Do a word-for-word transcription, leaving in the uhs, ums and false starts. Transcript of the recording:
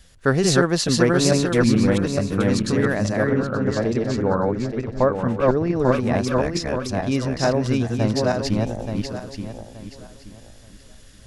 For his service in breaking the German ranks and for his career as governor of the state of New York, apart from purely learning aspects, he is entitled to the thanks of the people.